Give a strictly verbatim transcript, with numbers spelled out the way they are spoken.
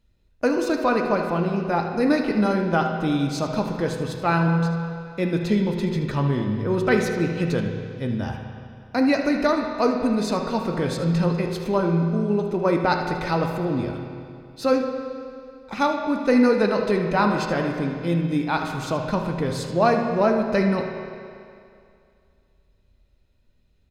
I also find it quite funny that they make it known that the sarcophagus was found in the tomb of Tutankhamun. It was basically hidden in there. And yet they don't open the sarcophagus until it's flown all of the way back to California. So how would they know they're not doing damage to anything in the actual sarcophagus? Why, why would they not